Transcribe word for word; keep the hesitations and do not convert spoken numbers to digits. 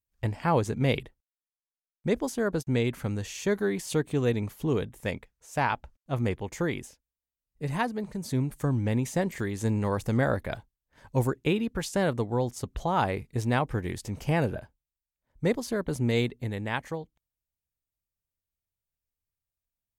And how is it made? Maple syrup is made from the sugary circulating fluid, think sap, of maple trees. It has been consumed for many centuries in North America. Over eighty percent of the world's supply is now produced in Canada. Maple syrup is made in a natural